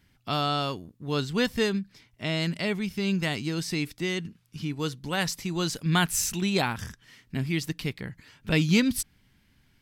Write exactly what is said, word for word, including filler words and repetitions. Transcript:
uh, was with him, and everything that Yosef did, he was blessed. He was matzliach. Now here's the kicker. Vayimtz